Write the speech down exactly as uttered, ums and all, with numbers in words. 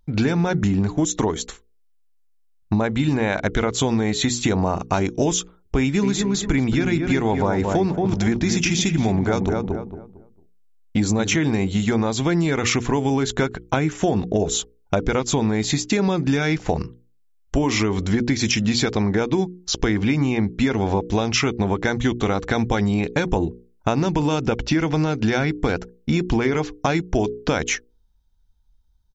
для мобильных устройств. Мобильная операционная система iOS появилась с премьерой первого iPhone в две тысячи седьмом году. Изначально ее название расшифровывалось как iPhone о эс – операционная система для iPhone. Позже, в две тысячи десятом году, с появлением первого планшетного компьютера от компании Apple, она была адаптирована для iPad и плееров iPod Touch.